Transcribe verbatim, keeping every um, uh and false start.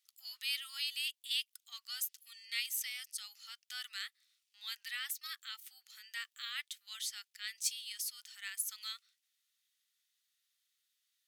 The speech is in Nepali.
ओबेरोयले एक अगस्त उन्नाइस सय चौहत्तरमा मद्रासमा आफूभन्दा आठ वर्ष कान्छी यशोधरासँग